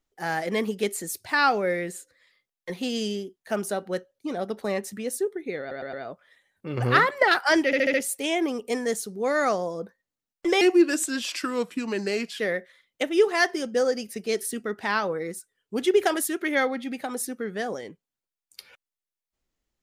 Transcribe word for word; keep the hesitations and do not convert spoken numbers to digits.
Uh, and then he gets his powers and he comes up with, you know, the plan to be a superhero. Mm-hmm. I'm not understanding in this world. Maybe this is true of human nature. If you had the ability to get superpowers, would you become a superhero or would you become a supervillain?